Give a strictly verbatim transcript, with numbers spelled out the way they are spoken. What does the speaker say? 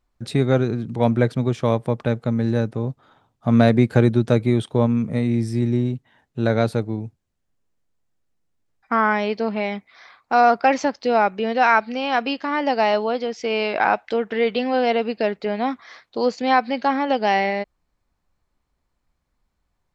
अच्छी अगर कॉम्प्लेक्स में कोई शॉप वॉप टाइप का मिल जाए तो हम मैं भी खरीदूँ ताकि उसको हम इजीली लगा सकूँ। हाँ ये तो है। अ, कर सकते हो आप भी, मतलब आपने अभी कहाँ लगाया हुआ है? जैसे आप तो ट्रेडिंग वगैरह भी करते हो ना, तो उसमें आपने कहाँ लगाया है?